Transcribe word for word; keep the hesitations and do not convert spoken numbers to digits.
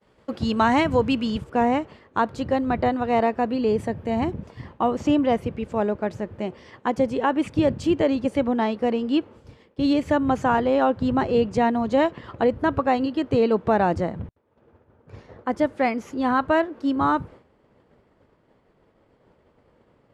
तो कीमा है वो भी बीफ का है, आप चिकन मटन वगैरह का भी ले सकते हैं और सेम रेसिपी फॉलो कर सकते हैं। अच्छा जी, अब इसकी अच्छी तरीके से भुनाई करेंगी कि ये सब मसाले और कीमा एक जान हो जाए और इतना पकाएंगे कि तेल ऊपर आ जाए। अच्छा फ्रेंड्स, यहाँ पर कीमा